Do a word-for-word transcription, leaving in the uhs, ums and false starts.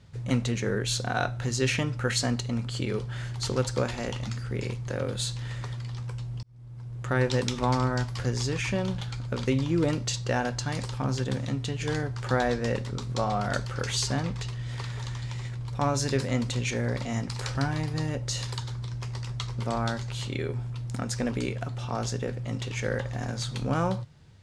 integers, uh, position, percent, and Q. So let's go ahead and create those. Private var position of the uint data type, positive integer, private var percent, positive integer, and private var Q. That's going to be a positive integer as well.